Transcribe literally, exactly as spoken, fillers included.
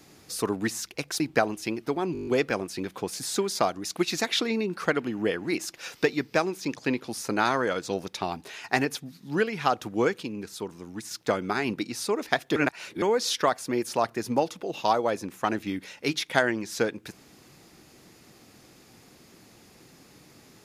sort of risk actually balancing. The one we're balancing, of course, is suicide risk, which is actually an incredibly rare risk, but you're balancing clinical scenarios all the time. And it's really hard to work in the sort of the risk domain, but you sort of have to. It always strikes me, it's like there's multiple highways in front of you, each carrying a certain